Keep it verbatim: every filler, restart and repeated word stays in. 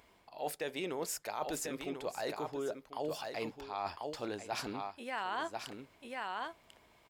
Auf der Venus gab Auf es in puncto Alkohol auch ein paar tolle Sachen. Ja, tolle Sachen. ja.